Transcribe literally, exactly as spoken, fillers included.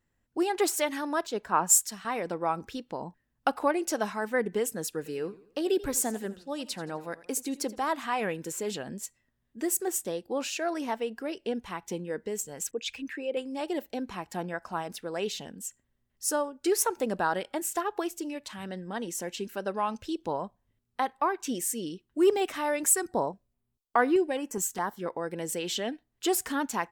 We understand how much it costs to hire the wrong people. According to the Harvard Business Review, eighty percent of employee turnover is due to bad hiring decisions. This mistake will surely have a great impact in your business, which can create a negative impact on your clients' relations. So do something about it and stop wasting your time and money searching for the wrong people. At R T C, we make hiring simple. Are you ready to staff your organization? Just contact